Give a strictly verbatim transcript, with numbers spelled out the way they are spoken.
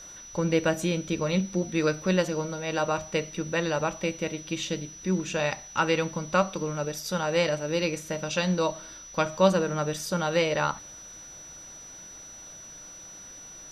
con dei pazienti, con il pubblico, e quella secondo me è la parte più bella, la parte che ti arricchisce di più, cioè avere un contatto con una persona vera, sapere che stai facendo qualcosa per una persona vera.